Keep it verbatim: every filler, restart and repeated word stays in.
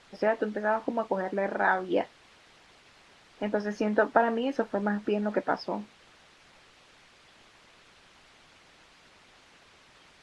O sea, tú empezabas como a cogerle rabia. Entonces siento, para mí eso fue más bien lo que pasó.